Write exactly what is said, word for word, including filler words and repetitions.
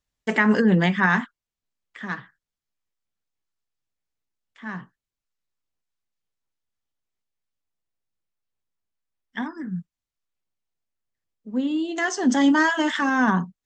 กิจกรรมอื่นไหมคะค่ะค่ะอ่าวิน่าสนใจมากเลยค่ะ